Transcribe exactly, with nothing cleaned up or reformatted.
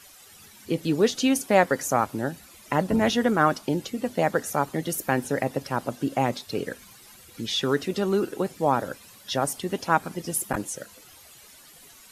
If you wish to use fabric softener, add the measured amount into the fabric softener dispenser at the top of the agitator. Be sure to dilute with water just to the top of the dispenser.